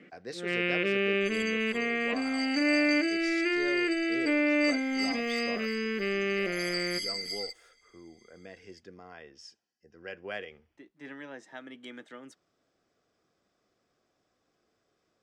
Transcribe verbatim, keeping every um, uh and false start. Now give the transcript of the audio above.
Uh, this was a that was a big rumor for a while, and it still is. But Robb Stark, the uh, young wolf who met his demise at the Red Wedding, D- didn't realize how many Game of Thrones